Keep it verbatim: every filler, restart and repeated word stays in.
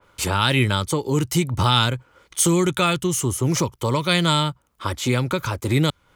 ह्या रिणाचो अर्थीक भार चड काळ तूं सोंसूंक शकतलो काय ना हाची आमकां खात्री ना.